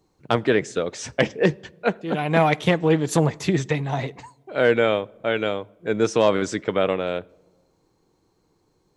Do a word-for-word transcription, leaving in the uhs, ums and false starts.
I'm getting so excited. Dude, I know. I can't believe it's only Tuesday night. I know. I know. And this will obviously come out on a